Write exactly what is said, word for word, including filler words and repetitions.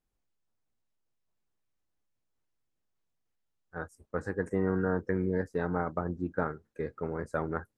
Así pasa que él tiene una técnica que se llama Bungee Gun, que es como esa, una